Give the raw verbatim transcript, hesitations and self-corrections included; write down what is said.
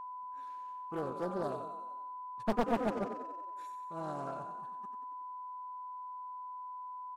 Pronto, vamos lá. ah.